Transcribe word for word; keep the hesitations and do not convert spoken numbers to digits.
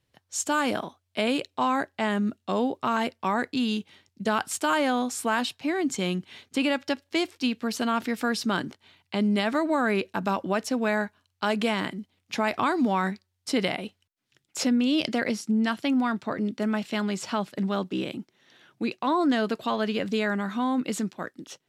Style, A R M O I R E dot style slash parenting to get up to fifty percent off your first month and never worry about what to wear again. Try Armoire today. To me, there is nothing more important than my family's health and well-being. We all know the quality of the air in our home is important.